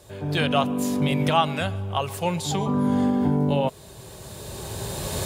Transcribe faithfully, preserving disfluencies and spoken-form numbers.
døde at min granne, Alfonso, og